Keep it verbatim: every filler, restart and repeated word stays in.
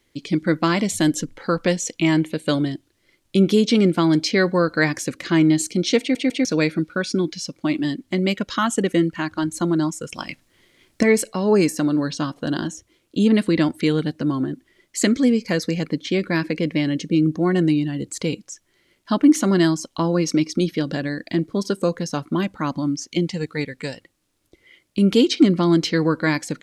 It can provide a sense of purpose and fulfillment. Engaging in volunteer work or acts of kindness can shift your focus away from personal disappointment and make a positive impact on someone else's life. There is always someone worse off than us, even if we don't feel it at the moment, simply because we had the geographic advantage of being born in the United States. Helping someone else always makes me feel better and pulls the focus off my problems into the greater good. Engaging in volunteer work or acts of